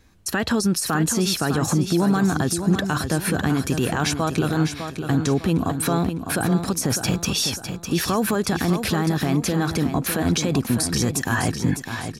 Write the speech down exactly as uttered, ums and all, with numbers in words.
zweitausendzwanzig war Jochen Buhrmann als Gutachter für eine D D R-Sportlerin, ein Dopingopfer, für einen Prozess tätig. Die Frau wollte eine kleine Rente nach dem Opferentschädigungsgesetz erhalten.